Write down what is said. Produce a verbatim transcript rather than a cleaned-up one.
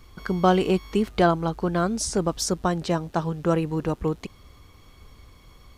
kembali aktif dalam lakonan sebab sepanjang tahun dua ribu dua puluh tiga